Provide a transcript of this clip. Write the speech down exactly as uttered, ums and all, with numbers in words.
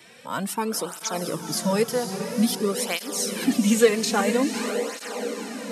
anfangs und wahrscheinlich auch bis heute nicht nur Fans dieser Entscheidung.